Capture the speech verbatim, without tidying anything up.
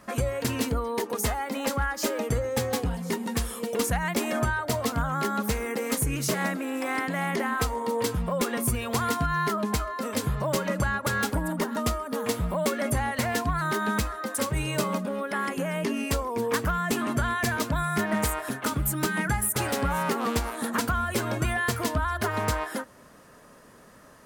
ayé yìí o kò sẹ́ni wá ṣeré kò sẹ́ni wá wòran fèrè síṣẹ́ mi ẹlẹ́dàá o ò lè sìn wọ́n wá o ò lè gbàgbà kúgbà ò lè tẹ̀lé wọn torí ogun láyé yìí o. I call you God of wonders, come to my rescue. I call you miracle worker.